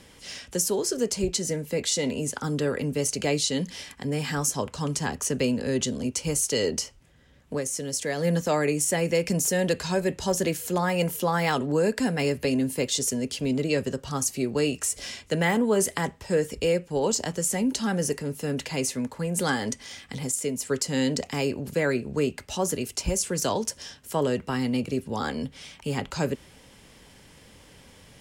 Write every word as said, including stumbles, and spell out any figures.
The source of the teacher's infection is under investigation and their household contacts are being urgently tested. Western Australian authorities say they're concerned a COVID-positive fly-in, fly-out worker may have been infectious in the community over the past few weeks. The man was at Perth Airport at the same time as a confirmed case from Queensland and has since returned a very weak positive test result, followed by a negative one. He had COVID.